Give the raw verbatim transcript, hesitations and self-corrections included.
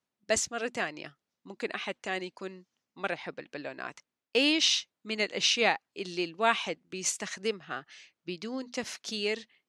بس مرة تانية ممكن أحد تاني يكون مرة يحب البالونات. إيش من الأشياء اللي الواحد بيستخدمها بدون تفكير